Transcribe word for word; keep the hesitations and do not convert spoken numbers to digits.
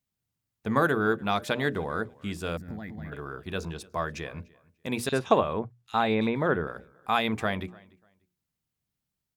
The murderer knocks on your door. He's a polite murderer. He doesn't just barge in. And he says, "Hello, I am a murderer. I am trying to..."